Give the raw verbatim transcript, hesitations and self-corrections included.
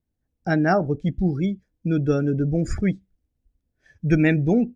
Un arbre qui pourrit ne donne de bons fruits. De même donc,